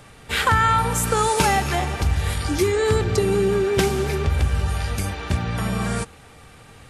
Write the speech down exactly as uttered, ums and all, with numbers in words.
How's the weather? You do.